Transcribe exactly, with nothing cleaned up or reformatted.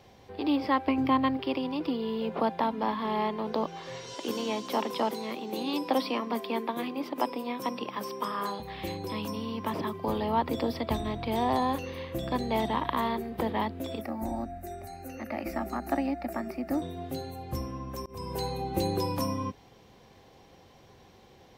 Ini samping kanan kiri ini dibuat tambahan untuk ini ya, cor-cornya ini. Terus yang bagian tengah ini sepertinya akan diaspal. Nah ini pas aku lewat itu sedang ada kendaraan berat, itu ada ekskavator ya depan situ.